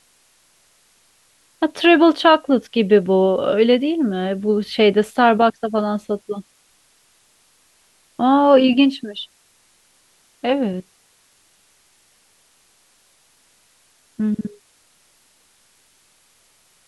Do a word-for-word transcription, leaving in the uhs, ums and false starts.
Ha, Treble Chocolate gibi bu. Öyle değil mi? Bu şeyde Starbucks'ta falan satılan. Aa, ilginçmiş. Evet. Hı hı.